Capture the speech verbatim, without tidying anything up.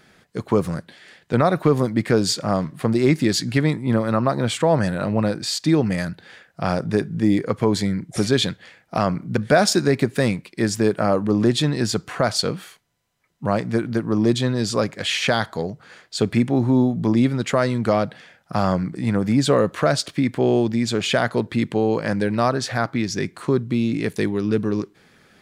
equivalent. They're not equivalent because um, from the atheists giving, you know, and I'm not going to straw man it. I want to steel man uh, the, the opposing position. Um, the best that they could think is that uh, religion is oppressive, right? That, that religion is like a shackle. So people who believe in the triune God, um, you know, these are oppressed people, these are shackled people, and they're not as happy as they could be if they were liberal.